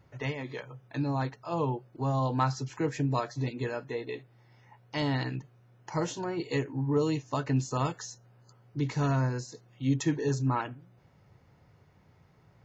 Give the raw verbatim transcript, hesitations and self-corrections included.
a day ago, and they're like, oh, well, my subscription box didn't get updated. And personally, it really fucking sucks, because YouTube is my